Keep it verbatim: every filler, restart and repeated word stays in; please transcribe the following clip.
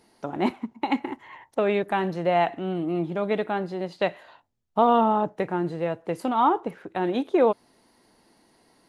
とかね。そういう感じで、うんうん、広げる感じでして、あーって感じでやって、そのあーってふ、あの息を